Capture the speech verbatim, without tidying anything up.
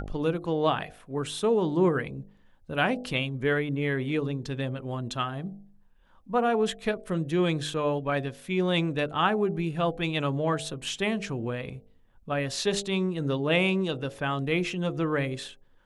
political life were so alluring that I came very near yielding to them at one time, but I was kept from doing so by the feeling that I would be helping in a more substantial way by assisting in the laying of the foundation of the race